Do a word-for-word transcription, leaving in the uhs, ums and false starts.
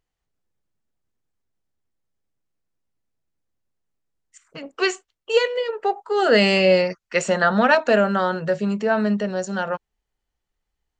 Eh, pues tiene un poco de que se enamora, pero no, definitivamente no es una rom.